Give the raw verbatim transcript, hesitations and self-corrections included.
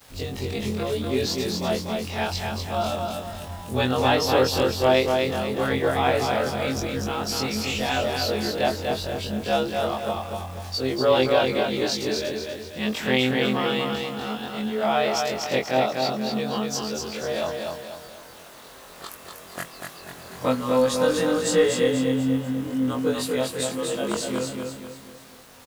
Didn't really use to like my cast uh, when the light source is right, you know, where your eyes are, mainly you're not seeing shadows, so your depth perception does drop off. So you really got to get used to it and train your mind uh, and your eyes to pick up some of the nuances of the trail. Cuando estás en el no puedes ver las personas en la visión.